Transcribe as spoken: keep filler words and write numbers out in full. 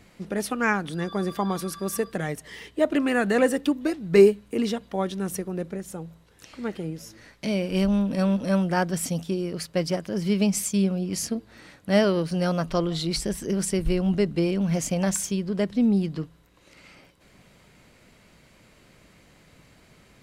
impressionados, né, com as informações que você traz. E a primeira delas é que o bebê, ele já pode nascer com depressão. Como é que é isso? É, é, um, é, um, é um dado assim que os pediatras vivenciam isso, né, os neonatologistas, você vê um bebê, um recém-nascido deprimido.